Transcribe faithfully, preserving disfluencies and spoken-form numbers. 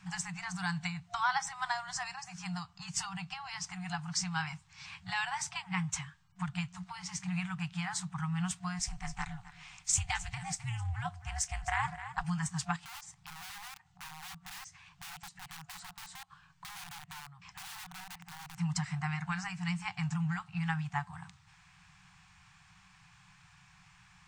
Entonces te tiras durante toda la semana de lunes a viernes diciendo ¿y sobre qué voy a escribir la próxima vez? La verdad es que engancha, porque tú puedes escribir lo que quieras o por lo menos puedes intentarlo. Si te apetece escribir un blog, tienes que entrar, apunta estas páginas y te explican paso a paso cómo hacer uno. Dice mucha gente, a ver, ¿cuál es la diferencia entre un blog y una bitácora?